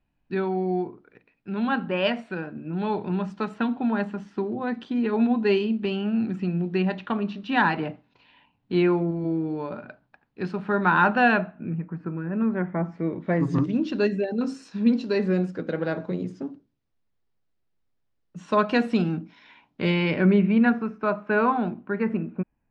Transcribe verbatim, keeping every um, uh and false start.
eu numa dessa, numa uma situação como essa sua, que eu mudei bem, assim, mudei radicalmente de área. Eu, eu sou formada em recursos humanos, já faço, faz Uhum. vinte e dois anos, vinte e dois anos que eu trabalhava com isso. Só que assim, é, eu me vi nessa situação, porque assim,